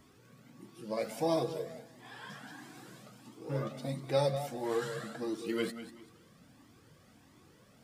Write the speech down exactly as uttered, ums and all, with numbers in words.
He was my father. I thank God for it because he was